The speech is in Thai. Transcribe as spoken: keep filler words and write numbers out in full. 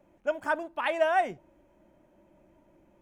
รำคาญมึงไปเลย